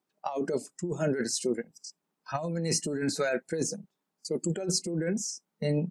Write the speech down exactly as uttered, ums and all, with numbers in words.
out of two hundred students, how many students were present? So total students in